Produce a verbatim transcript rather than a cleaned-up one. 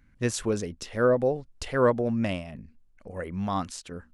This was a terrible, terrible man, or a monster.